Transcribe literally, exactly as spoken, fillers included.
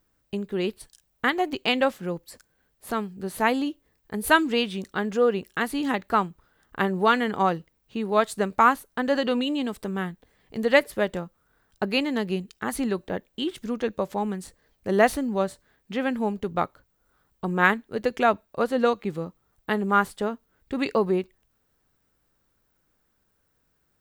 in crates and at the end of ropes, some docilely and some raging and roaring as he had come, and one and all he watched them pass under the dominion of the man in the red sweater. Again and again, as he looked at each brutal performance, the lesson was driven home to Buck. A man with a club was a lawgiver, and a master to be obeyed